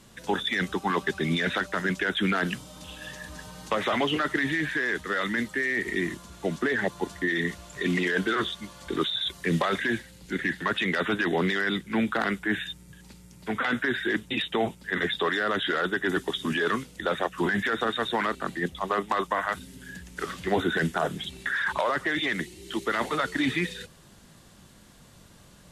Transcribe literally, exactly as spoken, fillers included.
por ciento con lo que tenía exactamente hace un año. Pasamos una crisis eh, realmente eh, compleja porque el nivel de los, de los embalses del sistema Chingaza llegó a un nivel nunca antes, nunca antes visto en la historia de las ciudades de que se construyeron, y las afluencias a esa zona también son las más bajas de los últimos sesenta años. Ahora, ¿qué viene? Superamos la crisis.